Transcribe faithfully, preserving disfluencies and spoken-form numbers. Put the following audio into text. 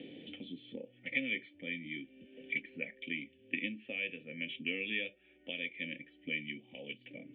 puzzle solved. I cannot explain you exactly the inside, as I mentioned earlier, but I can explain you how it's done.